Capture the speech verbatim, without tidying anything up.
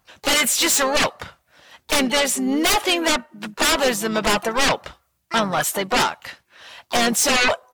But it's just a rope. And there's nothing that bothers them about the rope unless they buck. And so